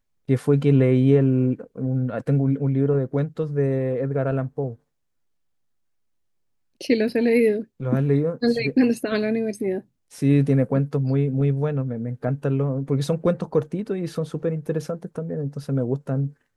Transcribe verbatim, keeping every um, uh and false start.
que fue que leí el, un- ah, tengo un, un libro de cuentos de Edgar Allan Poe. Sí, los he leído. ¿Los has leído? Los Sí, leí cuando estaba en la universidad. sí, tiene cuentos muy, muy buenos, me, me encantan los, porque son cuentos cortitos y son súper interesantes también, entonces me gustan.